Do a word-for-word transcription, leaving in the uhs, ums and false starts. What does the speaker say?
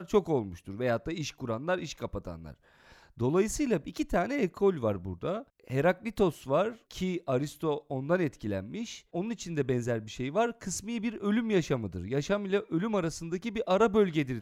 çok olmuştur. Veyahut da iş kuranlar, iş kapatanlar. Dolayısıyla iki tane ekol var burada. Heraklitos var ki Aristo ondan etkilenmiş. Onun için de benzer bir şey var. Kısmi bir ölüm yaşamıdır. Yaşam ile ölüm arasındaki bir ara bölgedir